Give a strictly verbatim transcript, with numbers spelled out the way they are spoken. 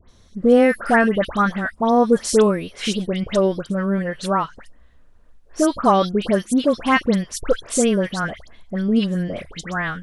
There crowded upon her all the stories she had been told of Marooner's Rock, so called because evil captains put sailors on it and leave them there to drown.